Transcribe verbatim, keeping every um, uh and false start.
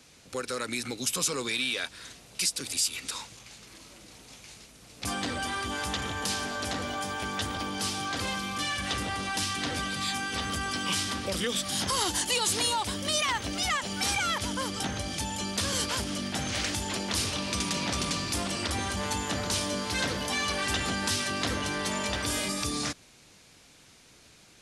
puerta ahora mismo, gustoso lo vería. ¿Qué estoy diciendo? ¡Por Dios! ¡Oh, Dios mío! ¡Mira! ¡Mira! ¡Mira!